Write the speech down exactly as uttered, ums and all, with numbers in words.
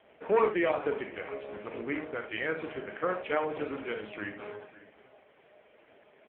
core of the Authentic Dentist is the belief that the answer to the current challenges of dentistry